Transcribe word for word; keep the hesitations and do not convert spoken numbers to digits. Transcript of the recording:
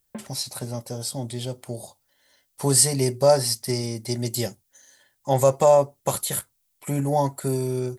Je pense que c'est très intéressant déjà pour poser les bases des, des médias. On va pas partir plus loin que